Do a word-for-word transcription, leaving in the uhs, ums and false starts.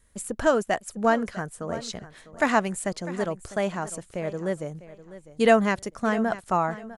I suppose that's one consolation for having such a little playhouse affair to live in. You don't have to climb up far.